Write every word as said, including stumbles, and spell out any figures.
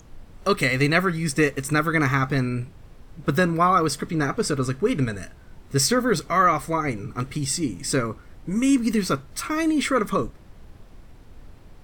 okay, they never used it, it's never going to happen. But then while I was scripting that episode, I was like, wait a minute, the servers are offline on P C, so maybe there's a tiny shred of hope.